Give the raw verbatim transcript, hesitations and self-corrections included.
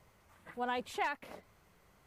when I check